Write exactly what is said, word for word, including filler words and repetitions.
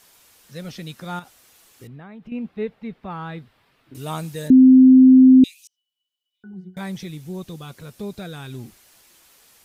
זה מה שנקרא ב-nineteen fifty-five לונדון. המוזיקאים שליוו אותו בהקלטות הללו